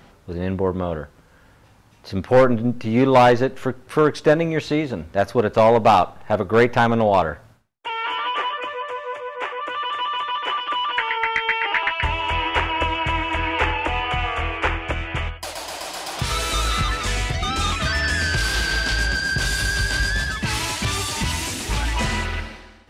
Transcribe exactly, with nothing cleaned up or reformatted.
with an inboard motor. It's important to utilize it for, for extending your season. That's what it's all about. Have a great time in the water.